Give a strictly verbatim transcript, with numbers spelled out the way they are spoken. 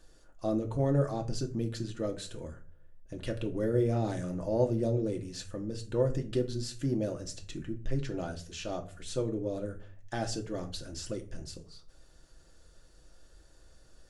on the corner opposite Meeks's drugstore, and kept a wary eye on all the young ladies from Miss Dorothy Gibbs's Female Institute who patronized the shop for soda water, acid drops, and slate pencils.